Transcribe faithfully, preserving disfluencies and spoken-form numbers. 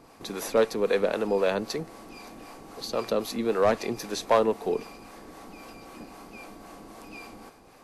to the throat of whatever animal they're hunting, or sometimes even right into the spinal cord.